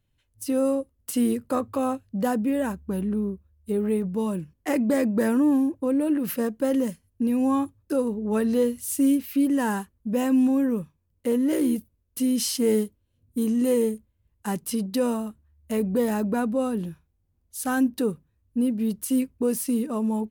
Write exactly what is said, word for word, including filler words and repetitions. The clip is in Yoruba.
tí ó ti kọ́kọ́ dábìrà pẹ̀lú eré bọ́ọ̀lù. Ẹgbẹẹgbẹ̀rún olólùfẹ́ Pelé ni wọ́n tó wọlé sí Villa Belmiro, eléyìí tíí ṣe ilé àtijọ́ ẹgbẹ́ agbábọ́ọ̀lù Santos, níbi tí pósí ọmọ